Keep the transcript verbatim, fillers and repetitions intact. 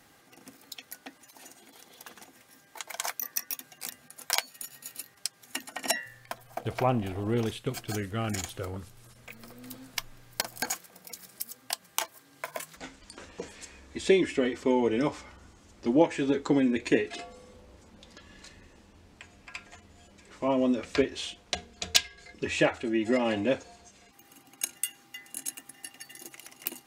The flanges were really stuck to the grinding stone. It seems straightforward enough. The washers that come in the kit, find one that fits the shaft of your grinder.